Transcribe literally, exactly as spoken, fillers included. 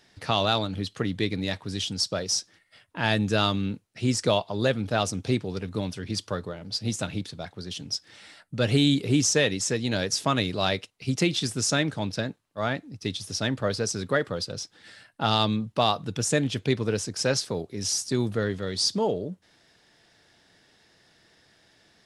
Carl Allen, who's pretty big in the acquisition space. And um, he's got eleven thousand people that have gone through his programs. He's done heaps of acquisitions. But he he said, he said, you know, it's funny, like he teaches the same content, right? He teaches the same process. It's a great process. Um, but the percentage of people that are successful is still very, very small.